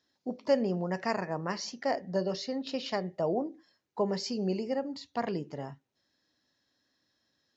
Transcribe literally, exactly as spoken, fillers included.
Obtenim una càrrega màssica de dos-cents seixanta-un coma cinc mil·ligrams per litre.